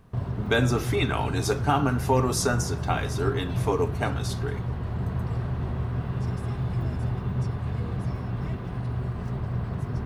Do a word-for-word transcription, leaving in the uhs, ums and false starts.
Benzophenone is a common photosensitizer in photochemistry.